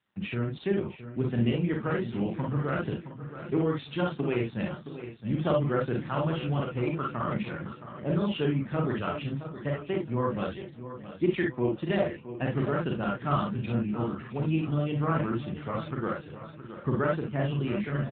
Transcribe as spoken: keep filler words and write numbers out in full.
insurance too, with the Name Your Price tool from Progressive. It works just the way it sounds. You tell Progressive how much you want to pay for car insurance, and they'll show you coverage options that fit your budget. Get your quote today at Progressive dot com to join the over twenty-eight million drivers who trust Progressive. Progressive Casualty Insurance